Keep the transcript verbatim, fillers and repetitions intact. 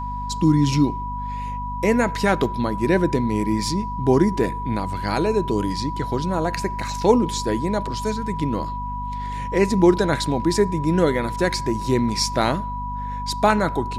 του ρυζιού. Ένα πιάτο που μαγειρεύεται με ρύζι μπορείτε να βγάλετε το ρύζι και χωρίς να αλλάξετε καθόλου τη συνταγή να προσθέσετε κοινόα. Έτσι μπορείτε να χρησιμοποιήσετε την κοινόα για να φτιάξετε γεμιστά, σπάνακο